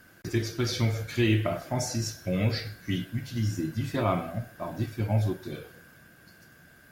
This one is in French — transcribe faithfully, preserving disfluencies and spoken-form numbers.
Cette expression fut créée par Francis Ponge puis utilisée différemment par différents auteurs.